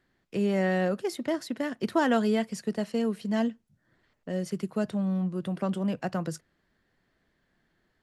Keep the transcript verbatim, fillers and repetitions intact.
Et euh, ok, super, super. Et toi, alors, hier, qu'est-ce que t'as fait au final? Euh, c'était quoi ton, ton plan de journée? Attends, parce que...